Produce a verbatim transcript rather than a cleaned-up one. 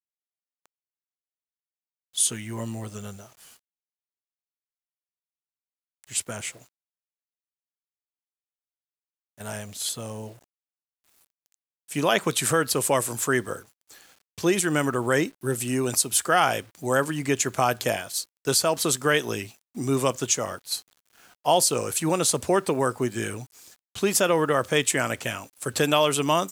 So you are more than enough. You're special. And I am so... If you like what you've heard so far from Freebird, please remember to rate, review, and subscribe wherever you get your podcasts. This helps us greatly move up the charts. Also, if you want to support the work we do, please head over to our Patreon account. For ten dollars a month,